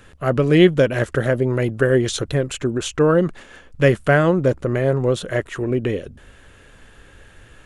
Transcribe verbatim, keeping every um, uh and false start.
I believe that after having made various attempts to restore him, they found that the man was actually dead.